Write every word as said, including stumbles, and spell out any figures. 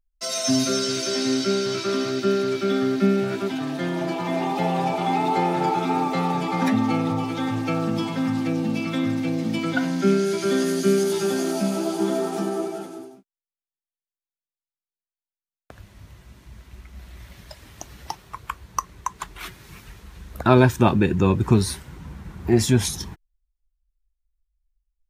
I left that bit though because it's just